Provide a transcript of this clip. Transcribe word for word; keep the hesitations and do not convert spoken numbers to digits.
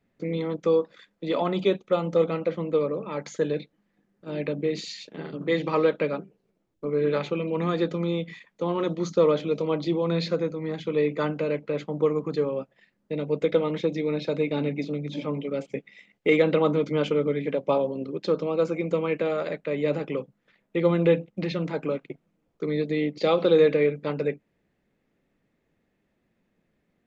তুমি হয়তো ওই যে অনিকেত প্রান্তর গানটা শুনতে পারো, আর্টসেলের। আহ, এটা বেশ আহ, বেশ ভালো একটা গান। তবে আসলে মনে হয় যে তুমি তোমার মানে বুঝতে পারো আসলে তোমার জীবনের সাথে তুমি আসলে এই গানটার একটা সম্পর্ক খুঁজে পাবা, যে না প্রত্যেকটা মানুষের জীবনের সাথে গানের কিছু না কিছু সংযোগ আছে। এই গানটার মাধ্যমে তুমি আসলে করে সেটা পাবা বন্ধু, বুঝছো? তোমার কাছে কিন্তু আমার এটা একটা ইয়া থাকলো, রিকমেন্ডেশন থাকলো আর কি। তুমি যদি চাও তাহলে এটা গানটা